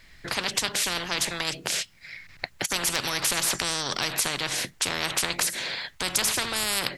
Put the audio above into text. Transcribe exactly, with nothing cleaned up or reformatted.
kind of touched on how to make things a bit more accessible outside of geriatrics, but just from a